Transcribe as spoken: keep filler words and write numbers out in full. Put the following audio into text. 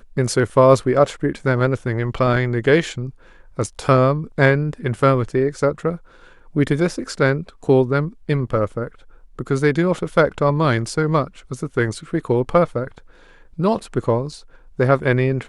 insofar as we attribute to them anything implying negation, as term, end, infirmity, et cetera, we to this extent call them imperfect, because they do not affect our mind so much as the things which we call perfect, not because they have any